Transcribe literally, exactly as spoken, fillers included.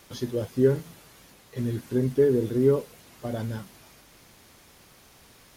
Su situación en el frente del río Paraná.